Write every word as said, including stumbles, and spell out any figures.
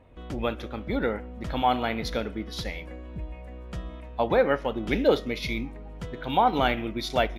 Ubuntu computer, the command line is going to be the same. However, for the Windows machine, the command line will be slightly